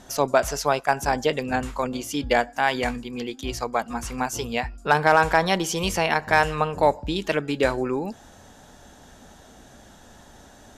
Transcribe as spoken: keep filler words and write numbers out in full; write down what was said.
Sobat sesuaikan saja dengan kondisi data yang dimiliki sobat masing-masing ya. Langkah-langkahnya di sini saya akan mengcopy terlebih dahulu.